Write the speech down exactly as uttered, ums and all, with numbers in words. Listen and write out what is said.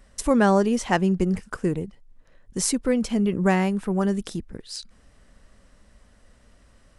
Formalities having been concluded, the superintendent rang for one of the keepers.